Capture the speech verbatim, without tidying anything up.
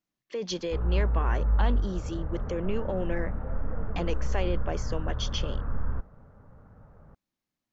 fidgeted nearby, uneasy with their new owner and excited by so much change.